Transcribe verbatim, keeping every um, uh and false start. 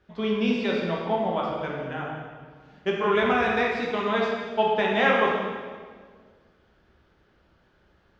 tu inicio, sino cómo vas a terminar. El problema del éxito no es obtenerlo.